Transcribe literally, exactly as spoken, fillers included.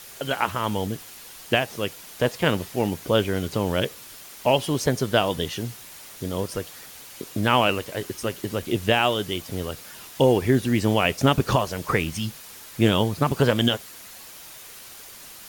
the aha moment. That's like that's kind of a form of pleasure in its own right. Also a sense of validation. You know, it's like now I like it's like it's like it validates me. Like, oh, here's the reason why. It's not because I'm crazy. You know, it's not because I'm a nut.